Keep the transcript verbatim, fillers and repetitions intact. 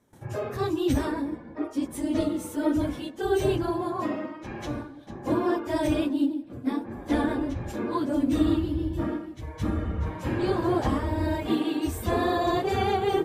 神は実にその一人をお与えになったほどによう愛され